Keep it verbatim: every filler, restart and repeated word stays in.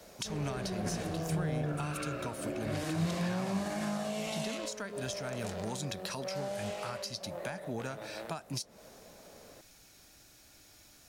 Until nineteen seventy-three, after Gough Whitlam had come to power, to demonstrate that Australia wasn't a cultural and artistic backwater, but instead